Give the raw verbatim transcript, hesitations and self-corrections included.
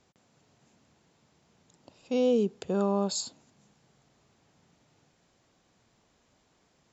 феи пес